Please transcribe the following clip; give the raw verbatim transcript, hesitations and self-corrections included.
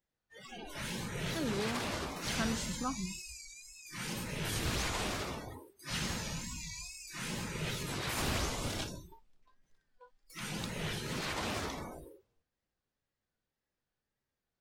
Hallo. Kann ich nicht machen.